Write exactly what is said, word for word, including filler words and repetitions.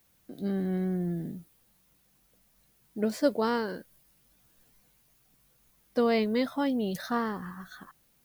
อืมรู้สึกว่าตัวเองไม่ค่อยมีค่าค่ะ